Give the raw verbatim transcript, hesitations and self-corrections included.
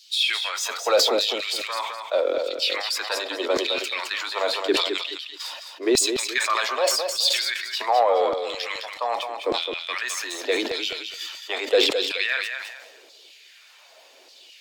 sur euh, cette relation sur le sport, euh, effectivement, cette année deux mille vingt, des Jeux Olympiques. Mais c'est tombé par la jeunesse, puisque effectivement, euh, l'enjeu important, tu en as parlé, c'est l'héritage immatériel.